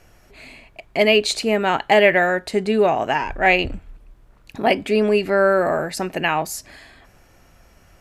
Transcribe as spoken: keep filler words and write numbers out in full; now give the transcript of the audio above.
an H T M L editor to do all that, right? Like Dreamweaver or something else.